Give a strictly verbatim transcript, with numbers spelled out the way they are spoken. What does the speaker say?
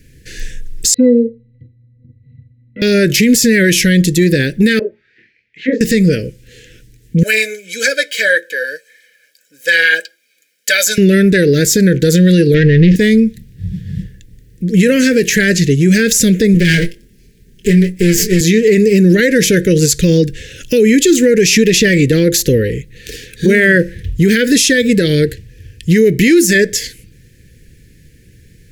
So, uh, Dream Scenario is trying to do that. Now, here's the thing, though. When you have a character that doesn't learn their lesson or doesn't really learn anything, you don't have a tragedy. You have something that in is is you in, in writer circles is called, oh, you just wrote a shoot a shaggy dog story, where you have the shaggy dog, you abuse it,